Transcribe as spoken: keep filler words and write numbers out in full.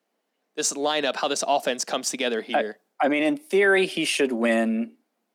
this lineup, how this offense comes together here. I, I mean, in theory, he should win